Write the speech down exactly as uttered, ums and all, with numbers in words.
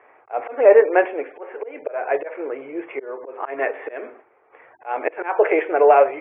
Uh, something I didn't mention explicitly, but I definitely used here was iNetSim. Um, it's an application that allows